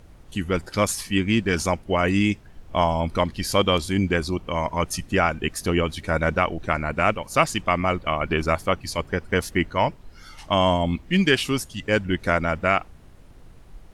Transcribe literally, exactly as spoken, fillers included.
qui veulent transférer des employés euh, comme qui sont dans une des autres euh, entités à l'extérieur du Canada au Canada. Donc ça, c'est pas mal euh, des affaires qui sont très, très fréquentes. Euh, une des choses qui aide le Canada